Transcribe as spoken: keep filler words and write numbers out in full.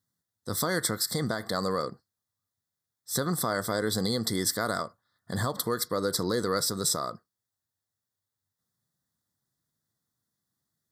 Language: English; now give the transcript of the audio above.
The fire trucks came back down the road. Seven firefighters and E M Ts got out and helped Work's brother to lay the rest of the sod.